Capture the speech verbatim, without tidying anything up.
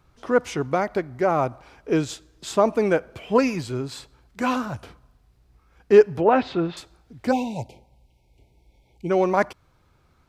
Scripture back to God is something that pleases God. It blesses God. You know, when my